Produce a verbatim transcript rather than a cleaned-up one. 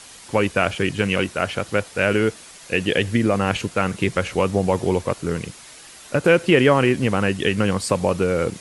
kvalitásait, zsenialitását vette elő, egy, egy villanás után képes volt bombagólokat lőni. Hát Thierry Henry nyilván egy, egy nagyon szabad